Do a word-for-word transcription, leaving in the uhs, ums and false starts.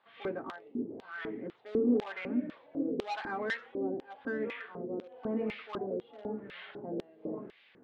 for the Army. Um, it's very rewarding. A lot of hours, a lot of effort, a lot of planning and coordination, and then